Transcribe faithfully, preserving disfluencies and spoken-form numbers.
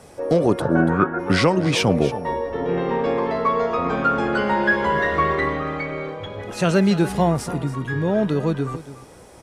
On retrouve Jean-Louis Chambon. Chers amis de France et du bout du monde, heureux de vous